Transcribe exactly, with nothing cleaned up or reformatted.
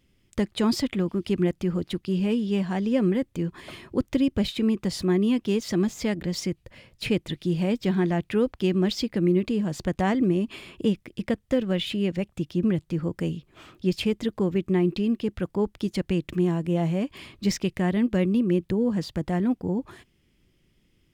तक चौंसठ लोगों की मृत्यु हो चुकी है। ये हालिया मृत्यु उत्तरी पश्चिमी तस्मानिया के समस्याग्रसित क्षेत्र की है, जहां लाट्रोब के मर्सी कम्युनिटी अस्पताल में एक इकहत्तर वर्षीय व्यक्ति की मृत्यु हो गई। ये क्षेत्र कोविड नाइन्टीन के प्रकोप की चपेट में आ गया है, जिसके कारण बर्नी में दो अस्पतालों को